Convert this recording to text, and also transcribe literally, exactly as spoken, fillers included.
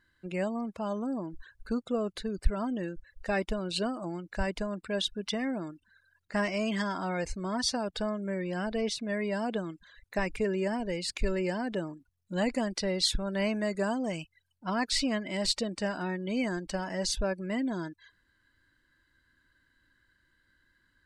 Gelon palon, kuklo tu thranu, kaiton zoon, kaiton presbyteron, kai ein ha arithmasauton myriades myriadon, kai kiliades kiliadon, legantes phone megale, axion estenta arnean ta esphagmenon,